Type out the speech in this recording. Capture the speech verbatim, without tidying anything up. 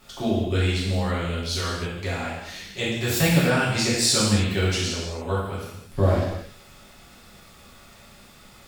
school, but he's more of an observant guy. And the thing about him, he's got so many coaches that want to work with him. Right.